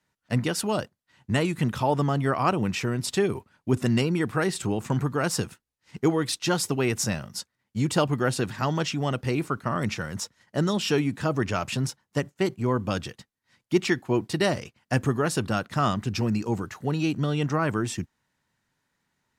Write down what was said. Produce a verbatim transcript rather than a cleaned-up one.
And guess what? Now you can call them on your auto insurance too with the Name Your Price tool from Progressive. It works just the way it sounds. You tell Progressive how much you want to pay for car insurance, and they'll show you coverage options that fit your budget. Get your quote today at Progressive dot com to join the over twenty-eight million drivers who...